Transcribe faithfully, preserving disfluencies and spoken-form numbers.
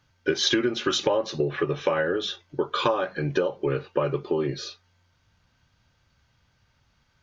The students responsible for the fires were caught and dealt with by the police.